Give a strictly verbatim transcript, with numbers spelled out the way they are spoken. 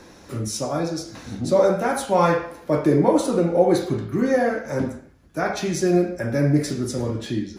different sizes. Mm-hmm. So, and that's why, but they, most of them always put Gruyere and that cheese in it and then mix it with some other cheese.